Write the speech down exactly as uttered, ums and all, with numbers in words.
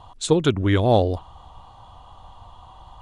So did we all.